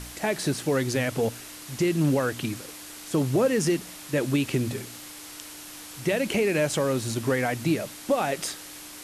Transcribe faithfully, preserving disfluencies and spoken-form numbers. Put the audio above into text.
Texas, for example, didn't work either. So what is it that we can do? Dedicated S R Os is a great idea, but